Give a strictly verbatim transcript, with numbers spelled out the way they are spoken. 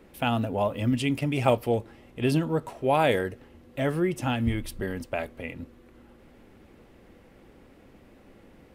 found that while imaging can be helpful, it isn't required every time you experience back pain.